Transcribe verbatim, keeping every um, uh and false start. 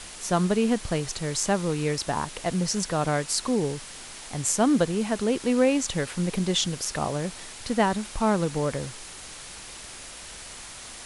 Somebody had placed her several years back at Missus Goddard's school, and somebody had lately raised her from the condition of scholar to that of parlour boarder.